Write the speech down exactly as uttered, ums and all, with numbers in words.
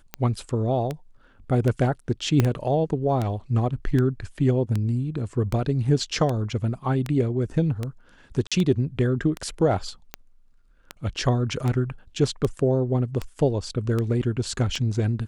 once for all, by the fact that she had all the while not appeared to feel the need of rebutting his charge of an idea within her that she didn't dare to express, a charge uttered just before one of the fullest of their later discussions ended.